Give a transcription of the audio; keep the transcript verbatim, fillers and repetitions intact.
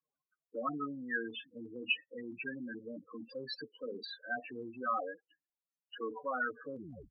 Wandering years in which a journeyman went from place to place after his yada to acquire freedom.